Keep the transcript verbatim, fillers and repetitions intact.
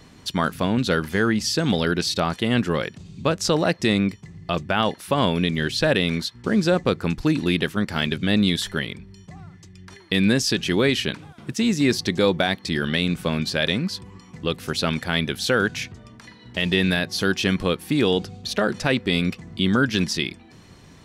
Smartphones are very similar to stock Android, but selecting About Phone in your settings brings up a completely different kind of menu screen. In this situation, it's easiest to go back to your main phone settings, look for some kind of search, and in that search input field, start typing emergency.